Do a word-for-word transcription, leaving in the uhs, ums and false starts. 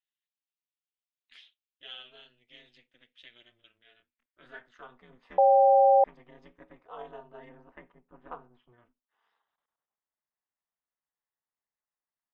Yani ben gelecekte pek bir şey göremiyorum yani. Özellikle şu anki ülke gelecekte pek aynı anda yerimizde pek duracağımızı düşünüyorum.